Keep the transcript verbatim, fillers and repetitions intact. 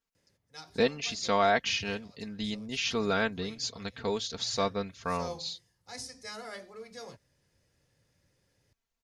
Then she saw action in the initial landings on the coast of southern France. I sit down, all right, what are we doing?